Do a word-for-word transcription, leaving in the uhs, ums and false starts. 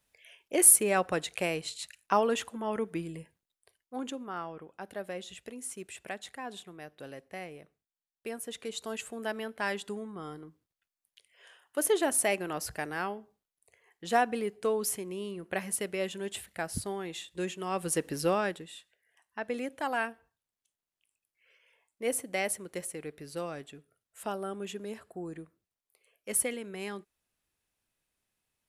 Esse é o podcast Aulas com Mauro Biller, onde o Mauro, através dos princípios praticados no método Aletheia, pensa as questões fundamentais do humano. Você já segue o nosso canal? Já habilitou o sininho para receber as notificações dos novos episódios? Habilita lá! Nesse décimo terceiro episódio, falamos de Mercúrio. Esse elemento